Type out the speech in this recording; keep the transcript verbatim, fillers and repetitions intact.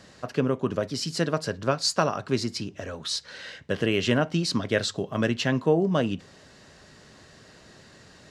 Začátkem roku dva tisíce dvacet dva stala akvizicí Eros. Petr je ženatý s maďarskou Američankou, mají